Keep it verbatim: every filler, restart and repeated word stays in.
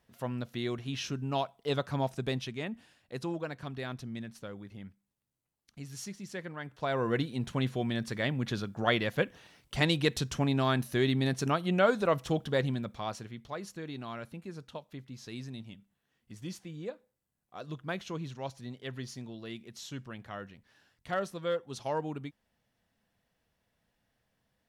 from the field. He should not ever come off the bench again. It's all going to come down to minutes, though, with him. He's the sixty-second ranked player already in twenty-four minutes a game, which is a great effort. Can he get to twenty-nine, thirty minutes a night? You know that I've talked about him in the past, that if he plays thirty a night, I think there's a top fifty season in him. Is this the year? Uh, look, make sure he's rostered in every single league. It's super encouraging. Caris LeVert was horrible to be...